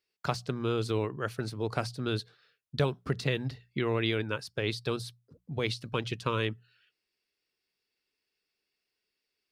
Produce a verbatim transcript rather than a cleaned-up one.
customers or referenceable customers, don't pretend you're already in that space. Don't waste a bunch of time